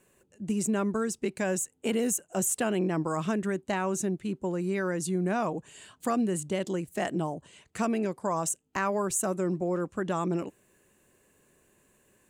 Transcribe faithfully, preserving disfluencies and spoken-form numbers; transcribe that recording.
these numbers because it is a stunning number, one hundred thousand people a year, as you know, from this deadly fentanyl coming across our southern border predominantly.